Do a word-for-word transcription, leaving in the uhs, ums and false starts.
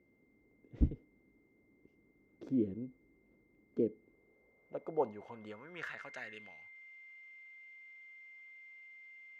เขียนเก็บแล้วก็บ่นอยู่คนเดียวไม่มีใครเข้าใจเลยหมอ